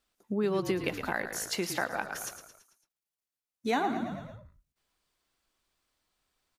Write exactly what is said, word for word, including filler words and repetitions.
We will do gift cards to Starbucks. Yum.